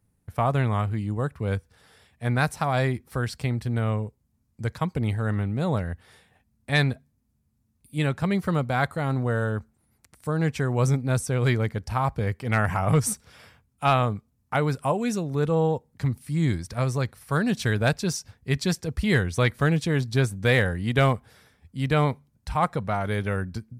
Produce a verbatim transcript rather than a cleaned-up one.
father-in-law who you worked with. And that's how I first came to know the company Herman Miller. And, you know, coming from a background where furniture wasn't necessarily like a topic in our house, um, I was always a little confused. I was like, furniture, that just, it just appears. Like furniture is just there. You don't, you don't talk about it or d-